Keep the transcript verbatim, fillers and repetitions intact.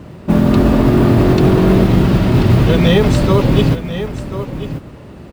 Wir nehmen es dort nicht, wir nehmen es dort nicht.